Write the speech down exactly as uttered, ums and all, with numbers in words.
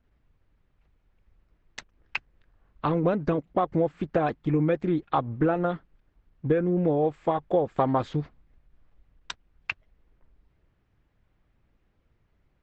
Ahungban kpak mo fita kilometri ablana benu mo fa ko famasu.